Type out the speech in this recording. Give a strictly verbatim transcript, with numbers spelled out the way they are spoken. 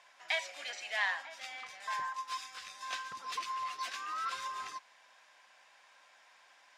Es curiosidad.